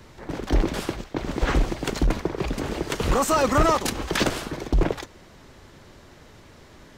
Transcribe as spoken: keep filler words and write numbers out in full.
Бросаю гранату!